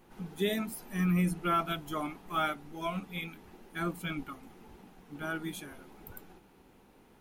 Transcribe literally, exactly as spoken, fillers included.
James and his brother John were born in Alfreton, Derbyshire.